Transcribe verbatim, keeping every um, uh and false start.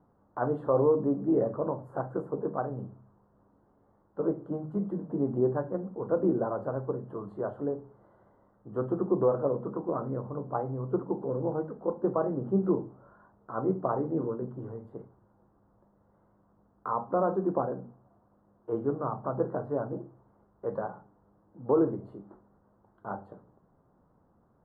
আমি সর্বদিক দিয়ে এখনো সাকসেস হতে পারিনি, তবে কিঞ্চিত যদি তিনি দিয়ে থাকেন ওটা দিয়ে লাড়াচাড়া করে চলছি। আসলে যতটুকু দরকার অতটুকু আমি এখনো পাইনি, অতটুকু কর্ম হয়তো করতে পারিনি, কিন্তু আমি পারিনি বলে কি হয়েছে, আপনারা যদি পারেন এই জন্য আপনাদের কাছে আমি এটা বলে দিচ্ছি। আচ্ছা।